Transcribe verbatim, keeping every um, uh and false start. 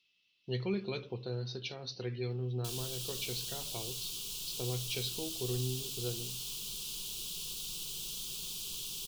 Několik let poté se část regionu známá jako Česká Pfalz stala českou korunní zemí.